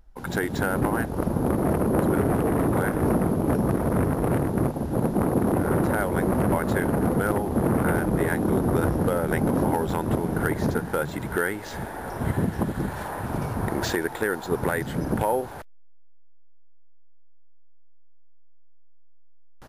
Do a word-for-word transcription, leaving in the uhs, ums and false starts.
T turbine. It's a bit of water there. Uh, tail length by two hundred mil, and the angle of the burling of the horizontal increased to thirty degrees. You can see the clearance of the blades from the pole.